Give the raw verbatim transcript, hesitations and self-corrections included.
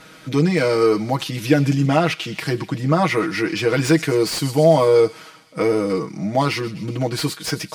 donné, euh, moi qui viens de l'image, qui crée beaucoup d'images, j'ai réalisé que souvent, euh, euh, moi je me demandais ce que c'était